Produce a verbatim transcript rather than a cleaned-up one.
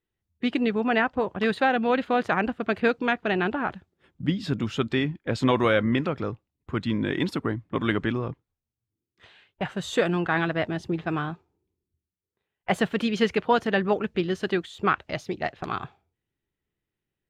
hvilket niveau man er på. Og det er jo svært at måle i forhold til andre, for man kan jo ikke mærke, hvordan andre har det. Viser du så det, altså når du er mindre glad på din Instagram, når du lægger billeder op? Jeg forsøger nogle gange at lade være med at smile for meget. Altså fordi hvis jeg skal prøve at tage et alvorligt billede, så er det jo ikke smart, at jeg smiler alt for meget.